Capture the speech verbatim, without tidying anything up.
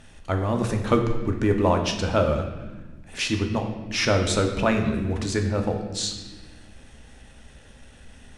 I rather think Hope would be obliged to her if she would not show so plainly what is in her thoughts.